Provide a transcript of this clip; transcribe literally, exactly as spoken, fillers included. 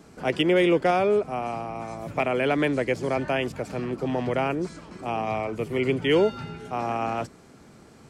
Aquí a nivell local, eh, paral·lelament d'aquests noranta anys que estan commemorant, eh, el dos mil vint-i-u, eh,